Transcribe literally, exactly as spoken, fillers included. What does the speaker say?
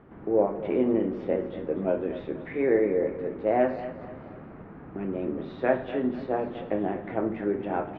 walked in and said to the Mother Superior at the desk, "My name is such and such, and I come to adopt